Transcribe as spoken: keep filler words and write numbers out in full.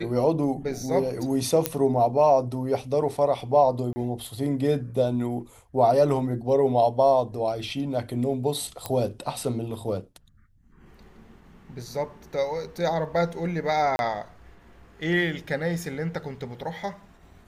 ويقعدوا وي- بالظبط. ويسافروا مع بعض ويحضروا فرح بعض ويبقوا مبسوطين جدا و... وعيالهم يكبروا مع بعض وعايشين اكنهم بص اخوات احسن من الاخوات. بالظبط. تع- تعرف بقى تقول لي بقى ايه الكنايس اللي انت كنت بتروحها؟